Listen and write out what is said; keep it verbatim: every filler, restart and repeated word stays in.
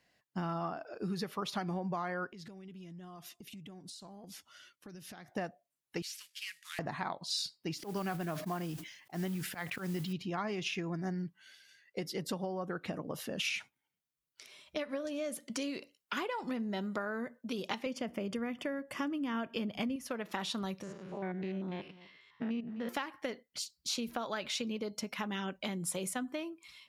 uh, who's a first-time home buyer is going to be enough if you don't solve for the fact that they still can't buy the house. They still don't have enough money. And then you factor in the D T I issue, and then it's it's a whole other kettle of fish. It really is. Do I don't remember the F H F A director coming out in any sort of fashion like this before. I mean, the fact that she felt like she needed to come out and say something